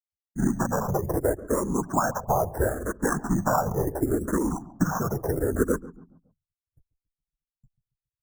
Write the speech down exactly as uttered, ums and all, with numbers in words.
You've been listening to the Game of Life podcast, brought to you by A T and T. Be sure to tune into the